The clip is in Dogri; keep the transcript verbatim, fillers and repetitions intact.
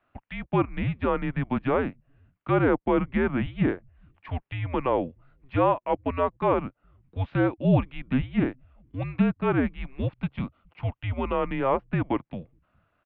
छुट्टी पर नहीं जाने दे बजाय घरै पर गै रहियै छुट्टी मनाओ जां अपना घर कुसै होर गी देइयै उं'दे घरै गी मुफ्त च छुट्टी मनाने आस्तै बरतो।